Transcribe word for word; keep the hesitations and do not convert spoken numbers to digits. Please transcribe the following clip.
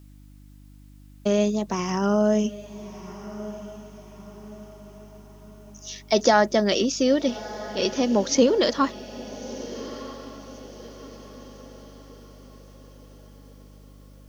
Ê nha bà ơi. Ê, cho cho nghỉ xíu đi. Nghỉ thêm một xíu nữa thôi.